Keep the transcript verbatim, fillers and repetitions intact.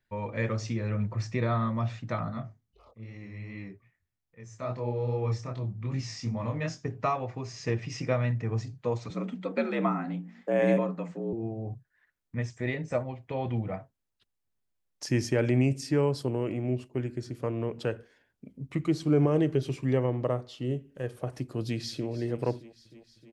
ero, sì, ero in costiera amalfitana e è stato, è stato durissimo. Non mi aspettavo fosse fisicamente così tosto, soprattutto per le mani. Mi Eh, ricordo, fu un'esperienza molto dura. Sì, sì, all'inizio sono i muscoli che si fanno, cioè, più che sulle mani, penso sugli avambracci, è faticosissimo lì, è proprio...